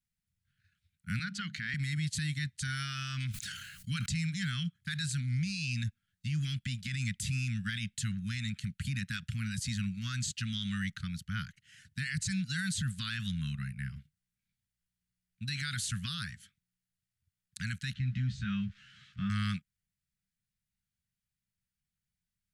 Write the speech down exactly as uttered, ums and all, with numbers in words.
And that's okay. Maybe take it, um, what team, you know, that doesn't mean you won't be getting a team ready to win and compete at that point of the season once Jamal Murray comes back. They're, it's in, they're in survival mode right now. They got to survive. And if they can do so, um,